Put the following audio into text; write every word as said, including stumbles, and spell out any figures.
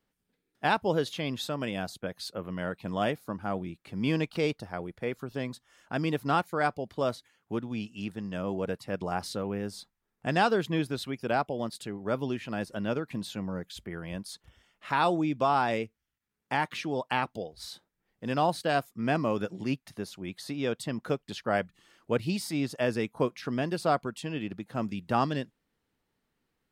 Apple has changed so many aspects of American life, from how we communicate to how we pay for things. I mean, if not for Apple Plus, would we even know what a Ted Lasso is? And now there's news this week that Apple wants to revolutionize another consumer experience, how we buy actual apples. In an all-staff memo that leaked this week, C E O Tim Cook described what he sees as a, quote, tremendous opportunity to become the dominant